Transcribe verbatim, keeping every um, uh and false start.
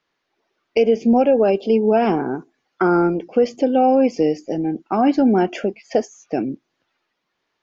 It is moderately rare, and crystallizes in an isometric system.